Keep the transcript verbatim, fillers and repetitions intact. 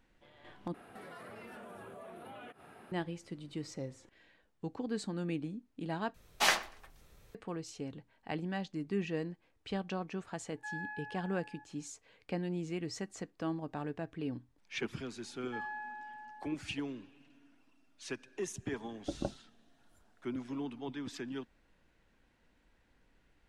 en séminariste du diocèse. Au cours de son homélie, il a rappelé pour le ciel, à l'image des deux jeunes, Pier Giorgio Frassati et Carlo Acutis, canonisés le sept septembre par le pape Léon. Chers frères et sœurs, confions cette espérance que nous voulons demander au Seigneur